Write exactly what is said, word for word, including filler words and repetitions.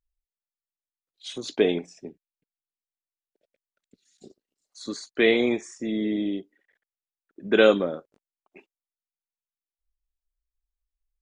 Suspense. Suspense, drama.